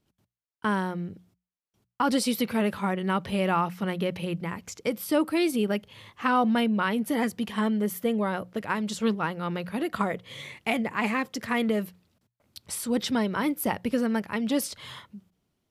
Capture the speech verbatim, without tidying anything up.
um, I'll just use the credit card and I'll pay it off when I get paid next. It's so crazy, like how my mindset has become this thing where I, like I'm just relying on my credit card, and I have to kind of switch my mindset because I'm like, I'm just